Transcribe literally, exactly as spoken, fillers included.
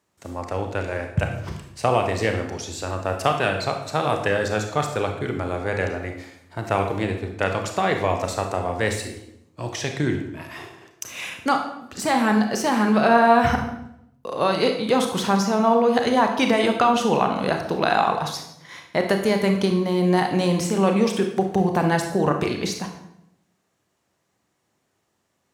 Malta utelee, että salaatin siemenpussissa sanotaan, että salaatteja ei saisi kastella kylmällä vedellä, niin häntä alkoi mietityttää, että onko taivaalta satava vesi, onko se kylmää? No sehän, sehän äh, joskushan se on ollut jääkide, joka on sulannut ja tulee alas. Että tietenkin niin, niin silloin just puhutaan näistä kuuropilvistä.